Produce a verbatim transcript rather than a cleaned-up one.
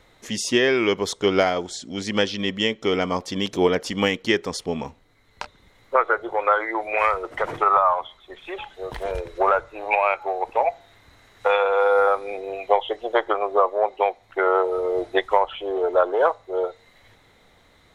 officielle, parce que là, vous, vous imaginez bien que la Martinique est relativement inquiète en ce moment. C'est-à-dire qu'on a eu au moins quatre larmes successifs, relativement importants. Euh, donc, ce qui fait que nous avons donc euh, déclenché l'alerte.